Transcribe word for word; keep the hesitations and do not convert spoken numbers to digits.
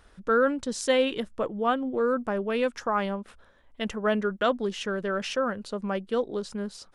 burned to say if but one word by way of triumph, and to render doubly sure their assurance of my guiltlessness.